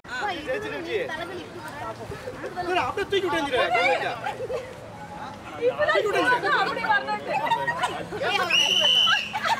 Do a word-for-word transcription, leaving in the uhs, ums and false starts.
அப்படியே